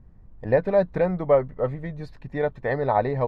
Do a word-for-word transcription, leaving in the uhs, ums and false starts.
اللي هي طلعت ترند وبقى بيبقى في فيديوز كتيره بتتعمل عليها